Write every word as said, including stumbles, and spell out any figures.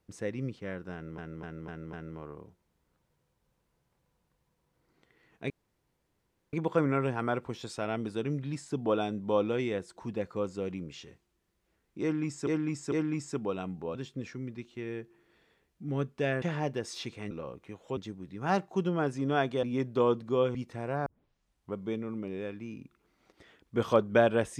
سری میکردن من من من من ما رو. اگه بخوایم اینا رو همه رو پشت سرم بذاریم لیست بلند بالایی از کودک آزاری میشه. یه لیست یه لیست یه لیست بلند بالایش نشون میده که ما در چه حد از شکنجه که خود بودیم. هر کدوم از اینا اگر یه دادگاه بی‌طرف و بین‌المللی بخواد بررسی